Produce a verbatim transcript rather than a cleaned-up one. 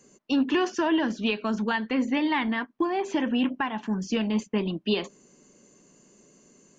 Incluso los viejos guantes de lana pueden servir para funciones de limpieza.